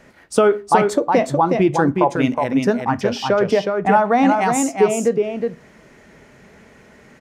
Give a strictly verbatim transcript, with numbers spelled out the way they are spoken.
So, so I took that I took one that bedroom one property in Edmonton, I just showed you, and I ran our standard